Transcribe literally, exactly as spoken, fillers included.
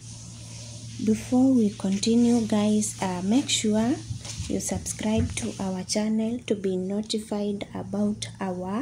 Before we continue, guys, uh, make sure you subscribe to our channel to be notified about our